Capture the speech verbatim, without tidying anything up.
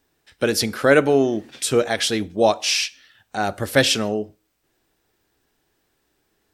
But it's incredible to actually watch a professional